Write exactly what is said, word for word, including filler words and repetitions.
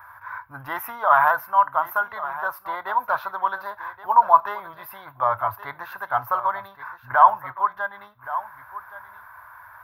JC has not consulted with the state এবং তার সাথে বলেছে কোনো মতে ইউজিসি স্টেটদের সাথে কনসাল্ট করেনি, গ্রাউন্ড রিপোর্ট জানেনি, গ্রাউন্ড রিপোর্ট জানেনি